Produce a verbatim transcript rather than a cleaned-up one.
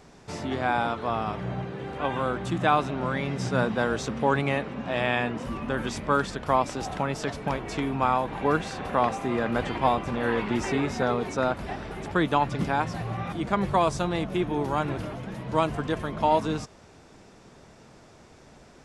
You have uh, over two thousand Marines uh, that are supporting it, and they're dispersed across this twenty-six point two mile course across the uh, metropolitan area of D C, so it's, uh, it's a pretty daunting task. You come across so many people who run, with, run for different causes.